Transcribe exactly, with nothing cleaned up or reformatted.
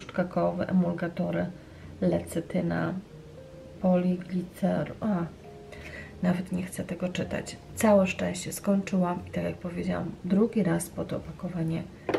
kakaowy, emulgatory, lecytyna, poliglicer... A, nawet nie chcę tego czytać. Całe szczęście skończyłam i tak jak powiedziałam, drugi raz po to opakowanie